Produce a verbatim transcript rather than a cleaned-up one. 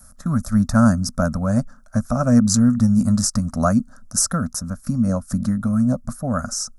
Two or three times, by the way, I thought I observed in the indistinct light the skirts of a female figure going up before us.